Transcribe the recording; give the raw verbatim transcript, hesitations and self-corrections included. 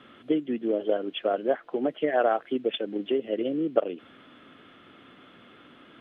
دی دوی دو هەزار و چواردە حکوومەتی عێراقی بەشەبوجەی هەرێمی بڕی.